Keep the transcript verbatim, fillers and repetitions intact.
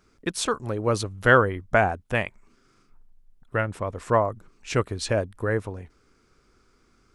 It certainly was a very bad thing. Grandfather Frog shook his head gravely.